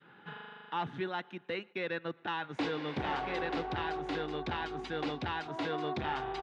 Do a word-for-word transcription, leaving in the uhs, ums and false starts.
A fila que tem querendo tá no seu lugar, querendo tá no seu lugar, no seu lugar, no seu lugar.